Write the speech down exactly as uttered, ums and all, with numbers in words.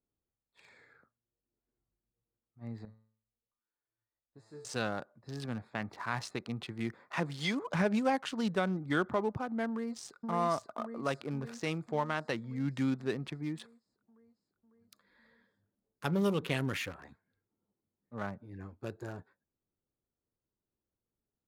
Amazing. This is uh this has been a fantastic interview. Have you have you actually done your Prabhupada memories uh uh, like in the same format that you do the interviews? I'm a little camera shy, Right. you know, but, uh